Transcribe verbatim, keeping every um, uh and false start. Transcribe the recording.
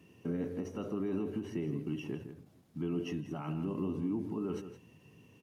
è stato reso più semplice, velocizzando lo sviluppo del